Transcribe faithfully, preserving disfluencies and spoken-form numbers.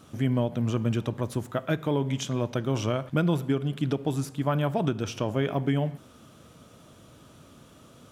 Mówimy o tym, że będzie to placówka ekologiczna, dlatego że będą zbiorniki do pozyskiwania wody deszczowej, aby ją